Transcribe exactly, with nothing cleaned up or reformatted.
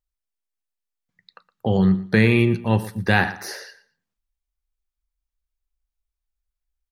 On pain of death.